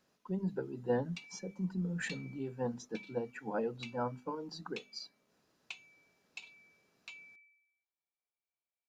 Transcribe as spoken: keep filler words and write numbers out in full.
Queensberry then set into motion the events that led to Wilde's downfall and disgrace.